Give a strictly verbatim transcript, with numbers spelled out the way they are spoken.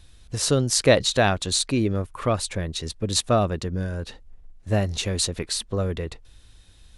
The son sketched out a scheme of cross trenches, but his father demurred. Then Joseph exploded.